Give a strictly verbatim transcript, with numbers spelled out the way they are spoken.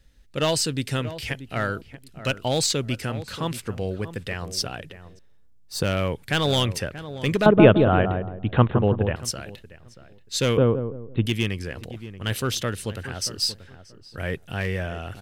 but also become but also, become, or, or, but also become also comfortable, become comfortable with the downside. With the downside. So, kind of long tip. Long Think about the upside, upside, be comfortable with the downside. So, so, to give you an example, when I first started flipping houses, right, I uh,